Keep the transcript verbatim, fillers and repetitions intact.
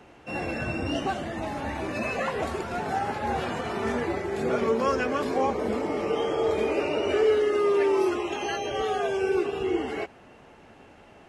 Le moment on a moins froid.